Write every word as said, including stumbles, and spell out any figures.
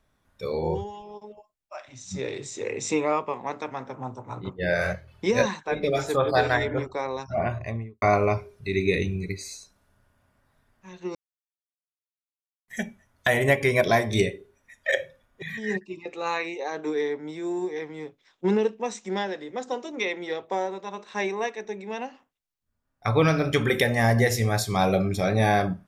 Tuh. Oh, I see I see I see, nggak apa, mantap mantap mantap mantap. Iya. Ya, Ya, tadi itulah disebut suasana itu. M U kalah. Ah, M U kalah di Liga Inggris. Aduh, Akhirnya keinget lagi ya. iya keinget lagi. Aduh, M U, M U. Menurut Mas gimana tadi? Mas nonton nggak M U? Apa nonton highlight atau gimana? Aku nonton cuplikannya aja sih Mas semalam, soalnya